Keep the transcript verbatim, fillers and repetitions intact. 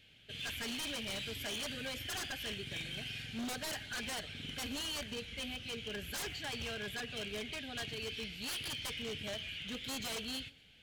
तसल्ली में है तो सैयद उन्हें इस तरह तसल्ली करनी है, मगर अगर कहीं ये देखते हैं कि इनको रिजल्ट चाहिए और रिजल्ट ओरिएंटेड होना चाहिए तो ये एक टेक्निक है जो की जाएगी